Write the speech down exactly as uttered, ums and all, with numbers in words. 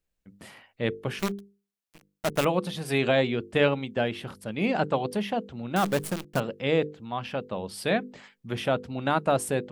פשוט אתה לא רוצה שזה ייראה יותר מדי שחצני, אתה רוצה שהתמונה בעצם תראה את מה שאתה עושה, ושהתמונה תעשה את